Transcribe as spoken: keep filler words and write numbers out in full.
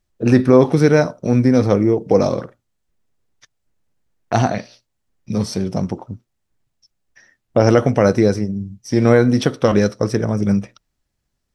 El Diplodocus era un dinosaurio volador. Ajá, no sé, yo tampoco. Para hacer la comparativa, si, si no hubieran dicho actualidad, ¿cuál sería más grande?